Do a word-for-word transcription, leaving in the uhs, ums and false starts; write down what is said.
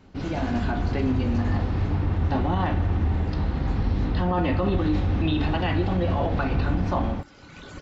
ที่ยังนะครับใจเย็นๆนะฮะแต่ว่าทางเราเนี่ยก็มีมีพนักงานที่ต้องได้ออกไปทั้งสอง